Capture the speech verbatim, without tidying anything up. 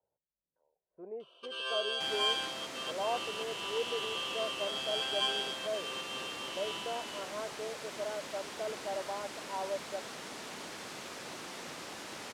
सुनिश्चित करू जे प्लॉट में पूर्ण रूप से समतल जमीन है, जैसे अहाँ के एकरा समतल करबाक आवश्यक